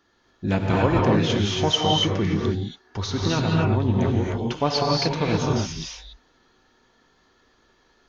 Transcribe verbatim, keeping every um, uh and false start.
La parole est à Monsieur François Pupponi, pour soutenir l'amendement numéro trois cent quatre-vingt-six.